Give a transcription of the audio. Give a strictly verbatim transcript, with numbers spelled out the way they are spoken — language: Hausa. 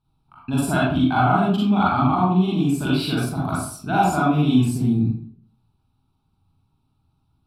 Na safe a ranar Juma'a a ma'aunin yanayin Celsius takwas za a samu yanayin sanyi.